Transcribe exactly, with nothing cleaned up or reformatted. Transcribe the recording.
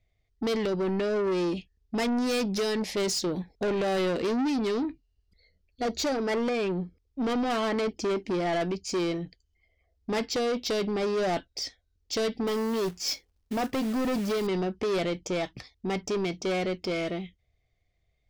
me lobo Norway ma nyinge John Feso oloyo i winyo. Laco maleng ma mwakane tye pyera abicel ma coyo coc mayot, coc mangich ma pi gudo jami ma pire tek ma time tere tere.